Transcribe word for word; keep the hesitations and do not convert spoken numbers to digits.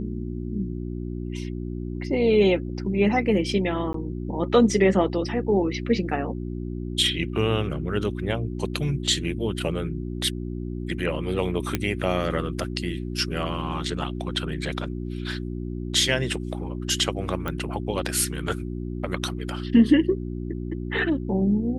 혹시 독일에 살게 되시면 뭐 어떤 집에서 또 살고 싶으신가요? 집은 아무래도 그냥 보통 집이고 저는 집, 집이 어느 정도 크기다라는 딱히 중요하진 않고 저는 이제 약간 치안이 좋고 주차 공간만 좀 확보가 됐으면은 완벽합니다. 오.